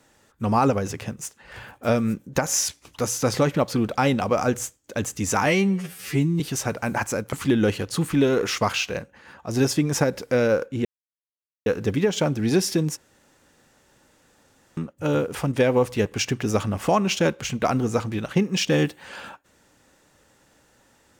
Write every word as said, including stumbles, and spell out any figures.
normalerweise kennst. Ähm, das, das, das leuchtet mir absolut ein, aber als, als Design finde ich es halt, hat es halt viele Löcher, zu viele Schwachstellen. Also deswegen ist halt äh, hier der Widerstand, die Resistance äh, von Werwolf, die halt bestimmte Sachen nach vorne stellt, bestimmte andere Sachen wieder nach hinten stellt.